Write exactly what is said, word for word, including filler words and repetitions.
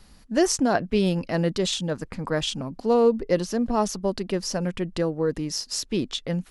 This not being an edition of the Congressional Globe, it is impossible to give Senator Dilworthy's speech in